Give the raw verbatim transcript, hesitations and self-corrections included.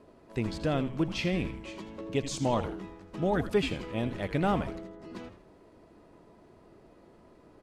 things done would change, get smarter, more efficient and economic.